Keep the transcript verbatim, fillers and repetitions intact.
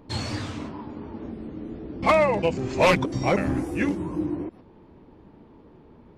How the fuck are you?